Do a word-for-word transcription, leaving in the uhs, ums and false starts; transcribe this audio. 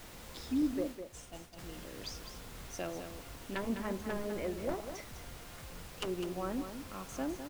cubic centimeters. So nine times nine is what? eighty-one. Awesome.